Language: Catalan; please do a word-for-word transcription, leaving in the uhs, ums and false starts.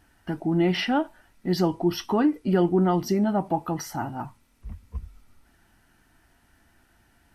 De conèixer és el coscoll i alguna alzina de poca alçada.